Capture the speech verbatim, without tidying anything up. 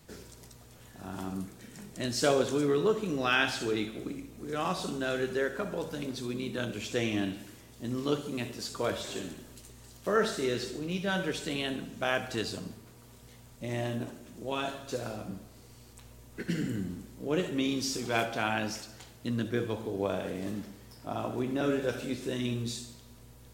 Um, and so as we were looking last week, we, we also noted there are a couple of things we need to understand in looking at this question. First is we need to understand baptism and what um, what it means to be baptized in the biblical way. And uh, we noted a few things